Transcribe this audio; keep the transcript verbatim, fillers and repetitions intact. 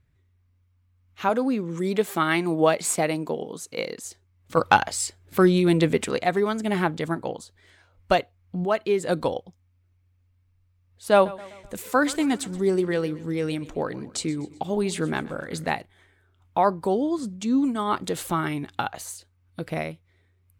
How do we redefine what setting goals is for us, for you individually? Everyone's going to have different goals, but what is a goal? So the first thing that's really, really, really important to always remember is that our goals do not define us, okay?